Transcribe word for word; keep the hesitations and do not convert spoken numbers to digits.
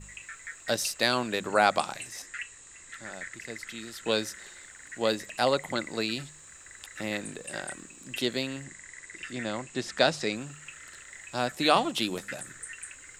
astounded rabbis uh, because Jesus was was eloquently and um, giving, you know, discussing uh, theology with them.